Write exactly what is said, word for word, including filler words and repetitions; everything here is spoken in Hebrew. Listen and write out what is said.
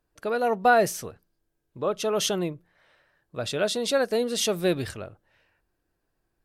תקבל ארבע עשרה, בעוד שלוש שנים. והשאלה שנשאלת, האם זה שווה בכלל?